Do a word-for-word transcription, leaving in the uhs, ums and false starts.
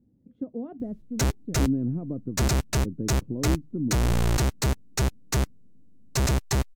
or Best Director. And then how about the fact that they closed the movie